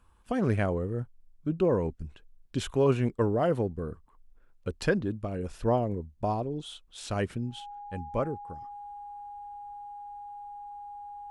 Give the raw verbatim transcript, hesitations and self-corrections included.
Finally, however, the door opened, disclosing Arrivalburg, attended by a throng of bottles, siphons, and buttercrock.